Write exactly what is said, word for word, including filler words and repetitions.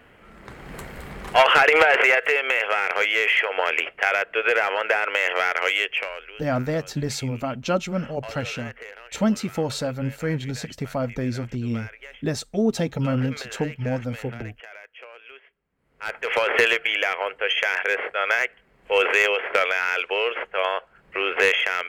آخرین وضعیت محورهای شمالی تردد روان در محورهای چالوس. They are there to listen without judgment or pressure, twenty-four seven, three hundred sixty-five days of the year. Let's all take a moment to talk more than football. حد فاصل بیلقان تا شهرستانک، حوزه استان البرز تا روز شنبه